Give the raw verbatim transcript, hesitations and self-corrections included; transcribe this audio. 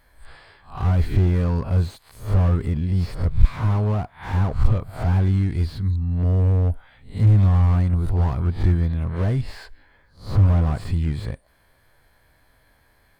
I feel as though at least the power output value is more in line with what I would do in a race, so I like to use it.